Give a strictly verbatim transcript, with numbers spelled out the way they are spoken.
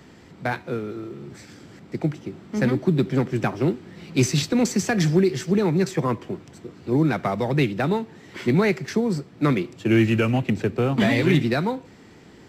bah, euh, c'est compliqué. Mm-hmm. Ça nous coûte de plus en plus d'argent. Et c'est justement, c'est ça que je voulais, je voulais en venir sur un point. Parce que Nolo ne l'a pas abordé, évidemment. Mais moi, il y a quelque chose... Non, mais... C'est le évidemment qui me fait peur. Bah, oui, évidemment.